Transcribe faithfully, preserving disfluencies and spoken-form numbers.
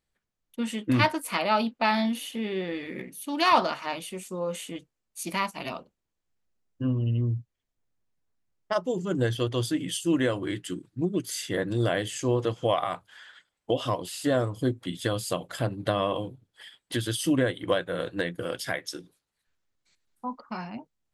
就是它嗯。的材料一般是塑料的，还是说是其他材料的？嗯，大部分来说都是以塑料为主。目前来说的话，我好像会比较少看到就是塑料以外的那个材质。OK。